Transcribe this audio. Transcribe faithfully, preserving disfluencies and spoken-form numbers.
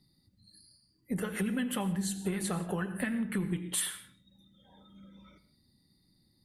The elements of this space are called n qubits.